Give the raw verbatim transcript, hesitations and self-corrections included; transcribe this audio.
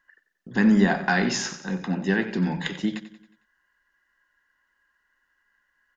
Vanilla Ice répond directement aux critiques.